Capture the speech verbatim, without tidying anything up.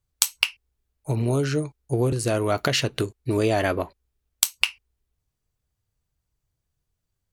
Omwojo ow'oruzaarwa rwakashatu niwe yarabaho.